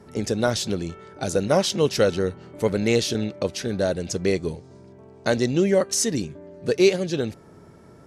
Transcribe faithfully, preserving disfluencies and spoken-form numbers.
internationally as a national treasure for the nation of Trinidad and Tobago. And in New York City, the eight hundred